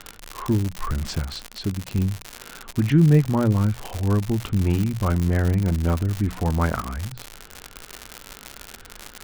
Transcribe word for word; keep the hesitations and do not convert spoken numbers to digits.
"Cruel princess," said the king, "would you make my life horrible to me by marrying another before my eyes?"